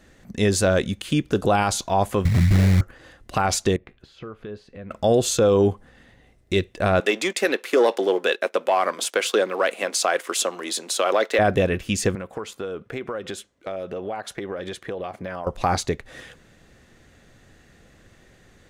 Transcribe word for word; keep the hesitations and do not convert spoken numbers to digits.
is uh, you keep the glass off of the plastic surface, and also it uh, they do tend to peel up a little bit at the bottom, especially on the right hand side for some reason. So I like to add that adhesive, and of course the paper I just uh, the wax paper I just peeled off now are plastic.